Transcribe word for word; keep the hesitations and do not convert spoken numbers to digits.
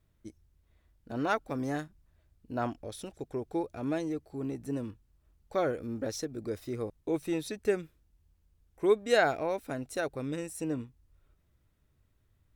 Nana Akua nam Ɔson Kokoroko amanyɔkuo no dzina mu kɔr mbarahyɛbaguafie hɔ. Ofi nsutem, kurow bi a ɔwɔ Mfanti Akwamansin mu.